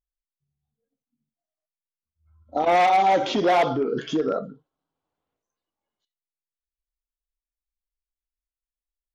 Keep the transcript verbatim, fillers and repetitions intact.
Ah, que irado, que irado.